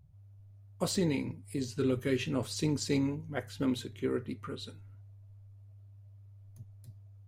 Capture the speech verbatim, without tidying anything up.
Ossining is the location of Sing Sing Maximum Security Prison.